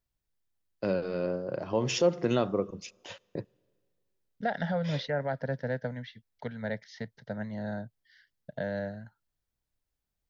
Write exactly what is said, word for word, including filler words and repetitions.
آه هو مش شرط نلعب برقم ستة. لا، نحاول نمشي أربعة تلاتة تلاتة ونمشي بكل المراكز ستة تمانية. آه